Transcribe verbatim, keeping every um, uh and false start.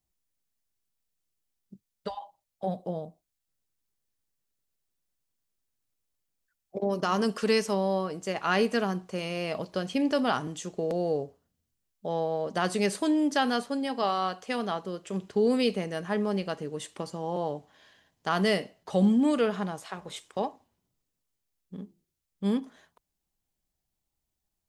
너, 어, 어. 어, 나는 그래서 이제 아이들한테 어떤 힘듦을 안 주고, 어, 나중에 손자나 손녀가 태어나도 좀 도움이 되는 할머니가 되고 싶어서 나는 건물을 하나 사고 싶어. 응? 응?